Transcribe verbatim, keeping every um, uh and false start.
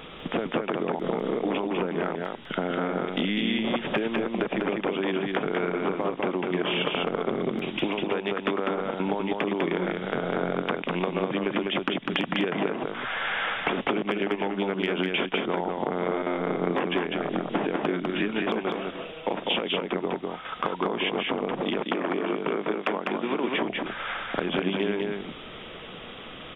centrum tego urządzenia i w tym defibrylatorze jest zawarte również urządzenie, które monitoruje taki, no nazwijmy sobie G P S, przez który będziemy mogli namierzyć tego złodzieja. Z jednej strony ostrzegam tego kogoś, natomiast ja apeluję, żeby ewentualnie zwrócił, a jeżeli nie